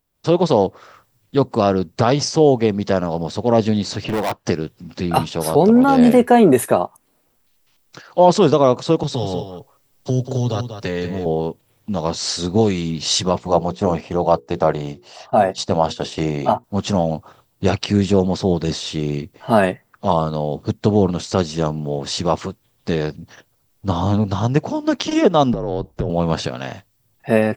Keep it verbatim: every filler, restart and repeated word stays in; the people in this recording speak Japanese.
それこそ、よくある大草原みたいなのがもうそこら中に広がってるっていうあ、印象があっそんたので、なにでかいんですか？ああ、そうです。だからそれこそ、高校だってもう、なんかすごい芝生がもちろん広がってたりはい。してましたし、あ、もちろん野球場もそうですし、はい。あの、フットボールのスタジアムも芝生って、な、なんでこんな綺麗なんだろうって思いましたよね。へえ、